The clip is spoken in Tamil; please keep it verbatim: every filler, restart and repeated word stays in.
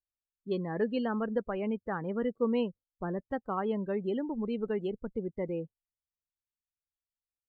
என் அருகில் அமர்ந்து பயணித்த அனைவருக்குமே பலத்த காயங்கள், எலும்பு முறிவுகள் ஏற்பட்டு விட்டதே.